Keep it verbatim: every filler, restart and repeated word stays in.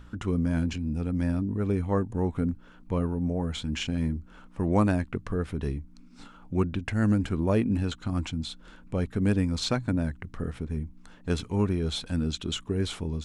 to imagine that a man really heartbroken by remorse and shame for one act of perfidy would determine to lighten his conscience by committing a second act of perfidy, as odious and as disgraceful as